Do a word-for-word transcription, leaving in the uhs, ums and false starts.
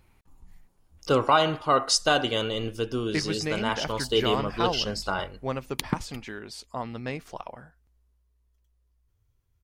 The Rheinpark Stadion in Vaduz is the national stadium John of Howland, Liechtenstein. One of the passengers on the Mayflower.